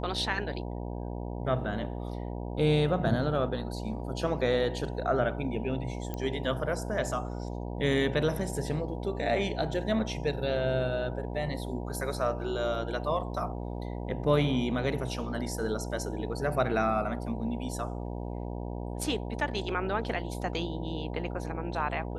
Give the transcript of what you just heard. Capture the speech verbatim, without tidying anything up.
conoscendoli. Va bene. E va bene, allora va bene così. Facciamo che cerca... Allora, quindi abbiamo deciso giovedì andiamo a fare la spesa. Eh, per la festa siamo tutto ok. Aggiorniamoci per, eh, per bene su questa cosa del- della torta. E poi magari facciamo una lista della spesa, delle cose da fare, la, la mettiamo condivisa. Sì, più tardi ti mando anche la lista dei- delle cose da mangiare a cui